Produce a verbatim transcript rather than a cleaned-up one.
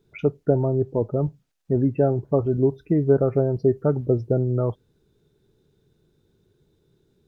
Przedtem ani potem nie widziałem twarzy ludzkiej wyrażającej tak bezdenne osądzenie.